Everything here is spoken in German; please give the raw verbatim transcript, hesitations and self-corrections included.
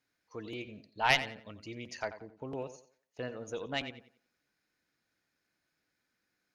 Kollegen Leinen und Dimitrakopoulos findet unsere uneingeschränkte